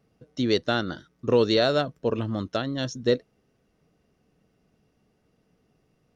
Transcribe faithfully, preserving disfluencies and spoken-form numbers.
tibetana, rodeada por las montañas del